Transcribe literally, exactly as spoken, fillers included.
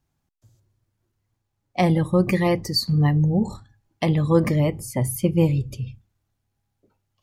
Elle regrette son amour, elle regrette sa sévérité.